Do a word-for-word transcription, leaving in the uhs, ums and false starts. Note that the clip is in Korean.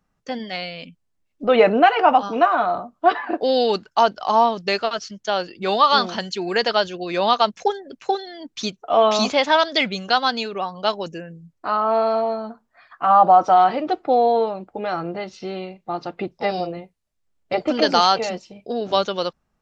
됐네. 너 옛날에 아, 가봤구나. 오, 아, 아, 내가 진짜 영화관 응. 간지 오래돼가지고 영화관 폰, 폰 빛, 어, 빛에 사람들 민감한 이유로 안 가거든. 아, 아, 맞아. 핸드폰 보면 안 되지. 맞아. 빛 어, 때문에. 어, 근데 에티켓을 나 진, 지켜야지. 오, 응. 맞아, 맞아.